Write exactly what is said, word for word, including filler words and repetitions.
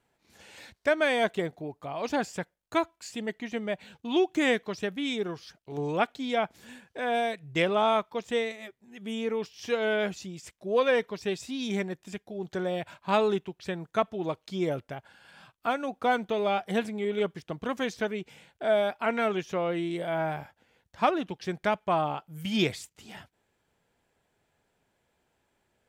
Tämän jälkeen kuulkaa osassa kaksi me kysymme, lukeeko se virus lakia, äh, delaako se virus, äh, siis kuoleeko se siihen, että se kuuntelee hallituksen kapulakieltä. Anu Kantola, Helsingin yliopiston professori, äh, analysoi äh, hallituksen tapaa viestiä.